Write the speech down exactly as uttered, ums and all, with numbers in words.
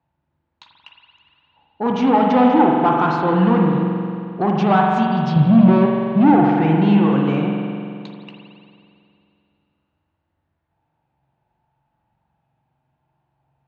Ojú ọjọ́ yóò pakasọ lónìí, òjò àti ìjì líle yóò fẹ́ ní ìrọ̀lẹ́.